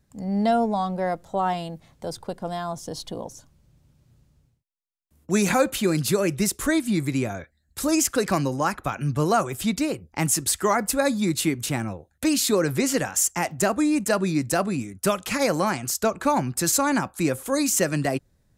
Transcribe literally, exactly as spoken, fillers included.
no longer applying those quick analysis tools. We hope you enjoyed this preview video. Please click on the like button below if you did, and subscribe to our YouTube channel. Be sure to visit us at w w w dot k alliance dot com to sign up for your free seven day